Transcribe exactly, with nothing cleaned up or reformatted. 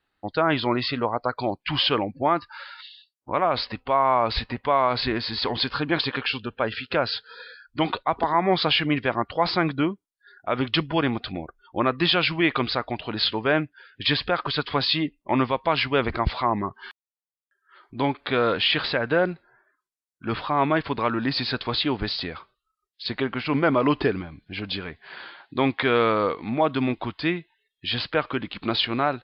Ils ont laissé leur attaquant tout seul en pointe. Voilà, c'était pas, c'était pas, c'est, c'est, on sait très bien que c'est quelque chose de pas efficace. Donc apparemment, ça chemine vers un trois cinq deux avec Djebbour et Matmour. On a déjà joué comme ça contre les Slovènes. J'espère que cette fois-ci, on ne va pas jouer avec un frein à main. Donc, euh, Cheikh Saadane, le frein à main, il faudra le laisser cette fois-ci au vestiaire. C'est quelque chose, même à l'hôtel même, je dirais. Donc, euh, moi de mon côté, j'espère que l'équipe nationale